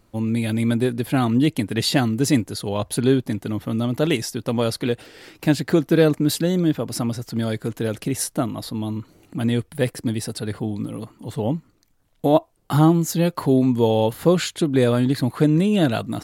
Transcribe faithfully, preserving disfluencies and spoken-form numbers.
någon mening, men det, det framgick inte, det kändes inte så, absolut inte någon fundamentalist, utan vad jag skulle, kanske kulturellt muslim ungefär på samma sätt som jag är kulturellt kristen, alltså man, man är uppväxt med vissa traditioner och, och så. Och hans reaktion var, först så blev han ju liksom generad